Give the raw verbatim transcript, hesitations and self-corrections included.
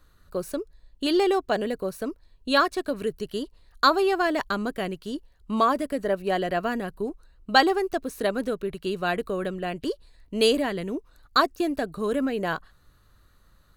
కోసం, ఇళ్లలో పనుల కోసం, యాచక వృత్తికి, అవయవాల అమ్మకానికి, మాదక ద్రవ్యాల రవాణాకు, బలవంతపు శ్రమ దోపిడీకి వాడుకోవడం లాంటి నేరాలను అత్యంత ఘోరమైన